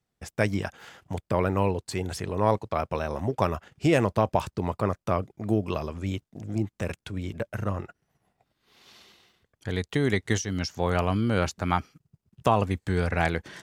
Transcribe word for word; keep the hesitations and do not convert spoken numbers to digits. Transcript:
äänestäjiä, mutta olen ollut siinä silloin alkutaipaleella mukana. Hieno tapahtuma, kannattaa googlailla Winter Tweed Run. Eli tyylikysymys voi olla myös tämä talvipyöräily.